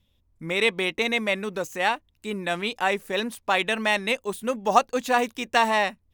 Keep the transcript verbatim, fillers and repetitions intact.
ਮੇਰੇ ਬੇਟੇ ਨੇ ਮੈਨੂੰ ਦੱਸਿਆ ਕਿ ਨਵੀਂ ਆਈ ਫ਼ਿਲਮ ਸਪਾਈਡਰਮੈਨ ਨੇ ਉਸ ਨੂੰ ਬਹੁਤ ਉਤਸ਼ਾਹਿਤ ਕੀਤਾ ਹੈ।